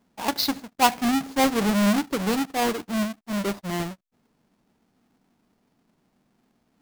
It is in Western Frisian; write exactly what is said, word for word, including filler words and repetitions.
De aksjeferpakking volge de unieke winkode yn en dochmei.